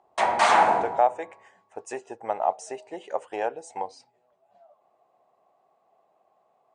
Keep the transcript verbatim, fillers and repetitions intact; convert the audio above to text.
In der Grafik verzichtet man absichtlich auf Realismus.